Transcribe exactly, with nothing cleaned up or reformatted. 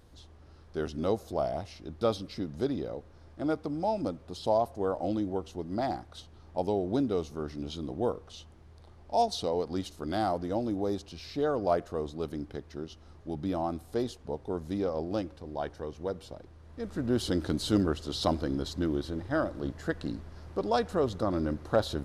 There's no flash, it doesn't shoot video, and at the moment the software only works with Macs, although a Windows version is in the works. Also, at least for now, the only ways to share Lytro's living pictures will be on Facebook or via a link to Lytro's website. Introducing consumers to something this new is inherently tricky, but Lytro's done an impressive